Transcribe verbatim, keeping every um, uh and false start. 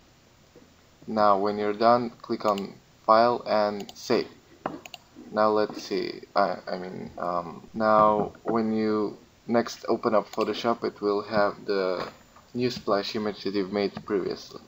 Now when you're done, click on File and Save. Now let's see, I, I mean um, now when you next open up Photoshop, it will have the new splash image that you've made previously.